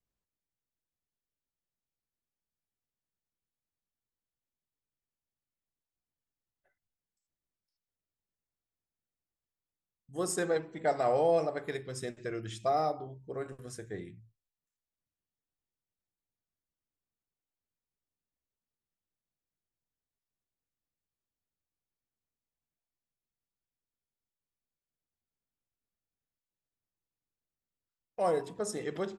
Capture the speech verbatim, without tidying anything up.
Você vai ficar na orla, vai querer conhecer o interior do estado? Por onde você quer ir? Olha, tipo assim, eu vou te